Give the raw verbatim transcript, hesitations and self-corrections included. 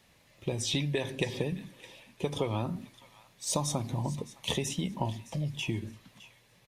Place Gilbert Caffet, quatre-vingts, cent cinquante Crécy-en-Ponthieu